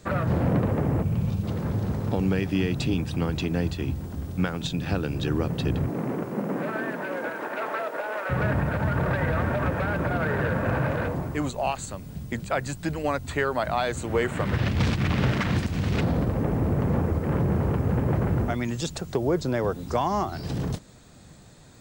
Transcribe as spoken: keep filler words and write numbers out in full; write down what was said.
On May the eighteenth, nineteen eighty, Mount Saint Helens erupted. It was awesome. It, I just didn't want to tear my eyes away from it. I mean, it just took the woods and they were gone.